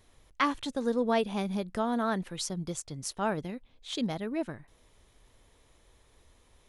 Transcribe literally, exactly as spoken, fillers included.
After the little white hen had gone on for some distance farther, she met a river.